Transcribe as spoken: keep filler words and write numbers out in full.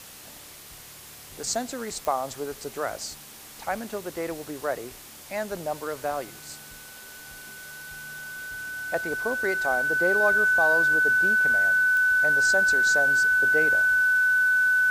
The sensor responds with its address, time until the data will be ready, and the number of values. At the appropriate time, the data logger follows with a D command, and the sensor sends the data.